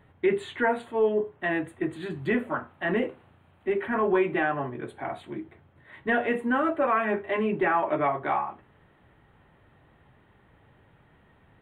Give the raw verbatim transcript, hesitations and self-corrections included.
it's stressful and it's it's just different, and it it kind of weighed down on me this past week. Now, it's not that I have any doubt about God.